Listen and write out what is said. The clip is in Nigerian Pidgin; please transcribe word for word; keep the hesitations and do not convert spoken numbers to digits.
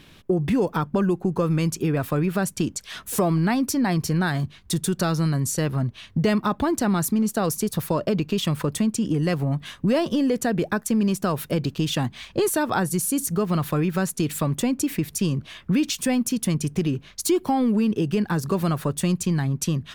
Obio Akpo local government area for Rivers State from nineteen ninety-nine to two thousand seven. Them appoint him as Minister of State for Education for twenty eleven, where he later be acting Minister of Education. He served as the sixth governor for Rivers State from twenty fifteen, reach twenty twenty-three, still can't win again as governor for twenty nineteen.